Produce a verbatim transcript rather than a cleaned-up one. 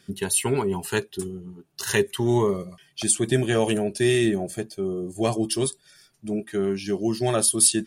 communication. Et en fait, euh, très tôt, euh, j'ai souhaité me réorienter et en fait euh, voir autre chose. Donc, euh, j'ai rejoint la société